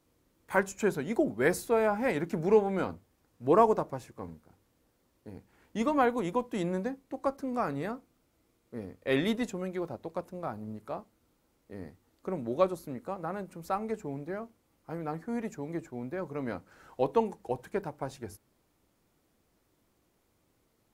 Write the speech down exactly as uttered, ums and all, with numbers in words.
발주처에서 이거 왜 써야 해? 이렇게 물어보면 뭐라고 답하실 겁니까? 예. 이거 말고 이것도 있는데 똑같은 거 아니야? 예. 엘이디 조명기구 다 똑같은 거 아닙니까? 예. 그럼 뭐가 좋습니까? 나는 좀 싼 게 좋은데요? 아니면 난 효율이 좋은 게 좋은데요? 그러면 어떤, 어떻게 답하시겠어요?